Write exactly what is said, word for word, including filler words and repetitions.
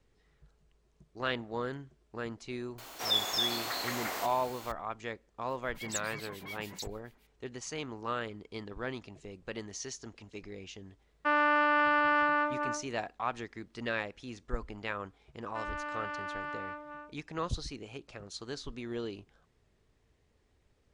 line one, line two, line three, and then all of our object, all of our denies are in line four. They're the same line in the running config, but in the system configuration, you can see that object group deny I P is broken down and all of its contents right there. You can also see the hit count, so this will be really